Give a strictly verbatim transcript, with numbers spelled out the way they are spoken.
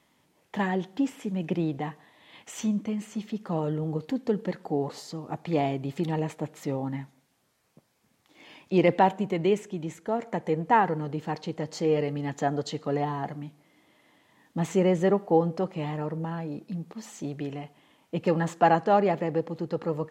Tra altissime grida si intensificò lungo tutto il percorso, a piedi, fino alla stazione. I reparti tedeschi di scorta tentarono di farci tacere minacciandoci con le armi, ma si resero conto che era ormai impossibile e che una sparatoria avrebbe potuto provocare